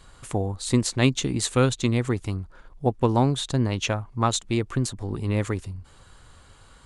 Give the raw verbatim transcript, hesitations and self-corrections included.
For, since nature is first in everything, what belongs to nature must be a principle in everything.